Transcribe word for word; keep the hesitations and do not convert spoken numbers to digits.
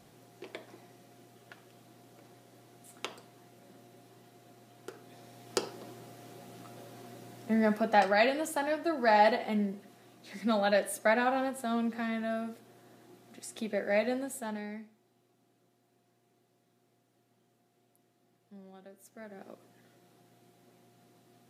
And you're going to put that right in the center of the red, and you're going to let it spread out on its own, kind of. Just keep it right in the center. And let it spread out.